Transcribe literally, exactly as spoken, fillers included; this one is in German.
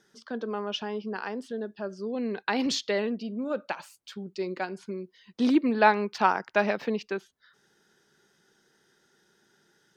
Das könnte man wahrscheinlich eine einzelne Person einstellen, die nur das tut den ganzen lieben langen Tag. Daher finde ich das